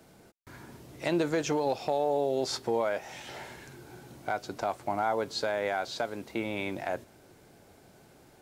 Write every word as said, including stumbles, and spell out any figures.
Individual holes, boy, that's a tough one. I would say uh, seventeen at